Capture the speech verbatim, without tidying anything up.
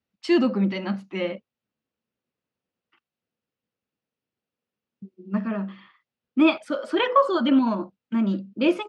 中毒みたいになってて。うん、だから、ね、そそれこそでも、何、冷静に